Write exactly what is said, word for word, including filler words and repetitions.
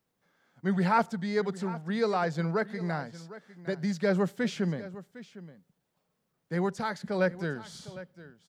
I mean, we have to be able to realize and recognize that these guys were fishermen. They were tax collectors.